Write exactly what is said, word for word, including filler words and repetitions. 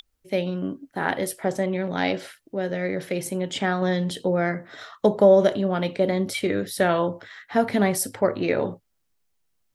Thing that is present in your life, whether you're facing a challenge or a goal that you want to get into. So how can I support you?